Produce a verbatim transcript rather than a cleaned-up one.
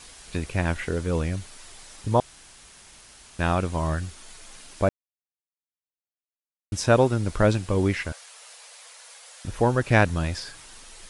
to the capture of Ilium. Now to Varn, by settled in the present Boeotia. The former Cadmeis,